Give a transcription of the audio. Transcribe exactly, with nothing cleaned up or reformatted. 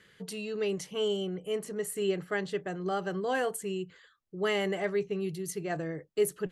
do you maintain intimacy and friendship and love and loyalty when everything you do together is put